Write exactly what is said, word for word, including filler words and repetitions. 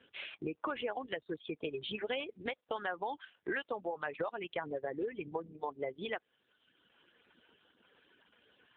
Les co-gérants de la société Les Givrés mettent en avant le tambour-major, les carnavaleux, les monuments de la ville.